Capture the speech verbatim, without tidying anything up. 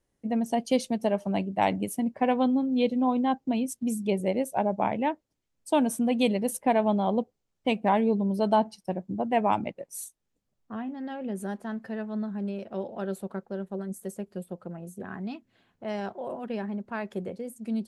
Bir de mesela Çeşme tarafına gider gidiyiz. Hani karavanın yerini oynatmayız. Biz gezeriz arabayla. Sonrasında geliriz karavanı alıp tekrar yolumuza Datça tarafında devam ederiz. Aynen öyle. Zaten karavanı hani o ara sokaklara falan istesek de sokamayız yani. Ee, o- oraya hani park ederiz. Gün